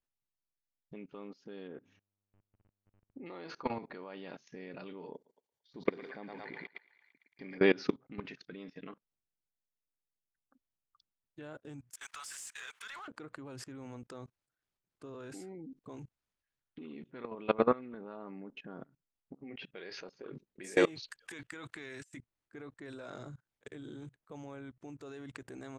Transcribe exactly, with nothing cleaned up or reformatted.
Entonces, no es como que vaya a ser algo súper de campo que, que me dé su- mucha experiencia, ¿no? Ya, en- entonces, eh, pero igual creo que igual sirve un montón todo eso. Mm, Con, sí, pero la verdad me da mucha, mucha pereza hacer sí, videos. c- creo que sí, creo que la, el, como el punto débil que tenemos